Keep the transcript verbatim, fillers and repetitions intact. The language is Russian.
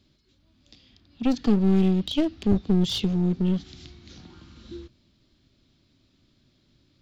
разговаривать я пукнул сегодня